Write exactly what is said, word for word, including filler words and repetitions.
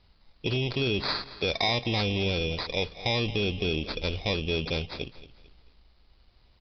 It includes the offline walls of hardware-based and hardware-junction.